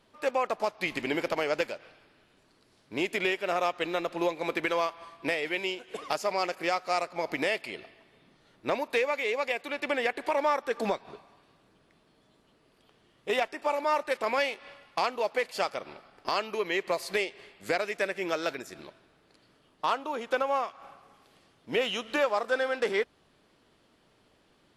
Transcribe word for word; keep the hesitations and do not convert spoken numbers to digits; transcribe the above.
බවට පත් වී තිබෙනවා. මේක තමයි වැදගත්. නීති ලේඛන හරහා පෙන්වන්න පුළුවන්කම තිබෙනවා නෑ එවැනි අසමාන ක්‍රියාකාරකම අපි නෑ කියලා. නමුත් ඒ වගේ ඒ වගේ ඇතුලේ තිබෙන යටි පරමාර්ථය කුමක්ද? ඒ යටි පරමාර්ථය තමයි ආණ්ඩුව අපේක්ෂා කරනවා. ආණ්ඩුව මේ ප්‍රශ්නේ වැරදි තැනකින් අල්ලගෙන සිටිනවා. ආණ්ඩුව හිතනවා මේ යුද්ධය වර්ධනය වෙන්න හේතු